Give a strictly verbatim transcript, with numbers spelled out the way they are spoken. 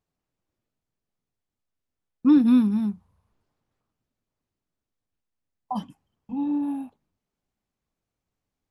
うんうんうん。あ、うーん。